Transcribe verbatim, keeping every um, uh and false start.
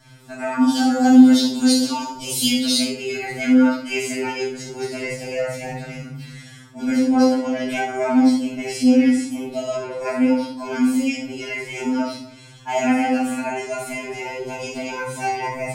Hagamos ahora un presupuesto de ciento seis millones de euros, que es el mayor presupuesto de la historia de la ciudad de Toledo. Un presupuesto con el que aprobamos inversiones en todos los barrios con once millones de euros, además de alcanzar la deuda cero del Ayuntamiento y avanzar en la creación